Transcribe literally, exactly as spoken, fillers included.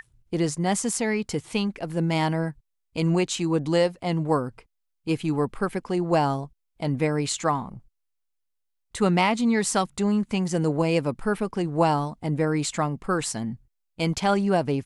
it is necessary to think of the manner in which you would live and work if you were perfectly well and very strong. To imagine yourself doing things in the way of a perfectly well and very strong person until you have a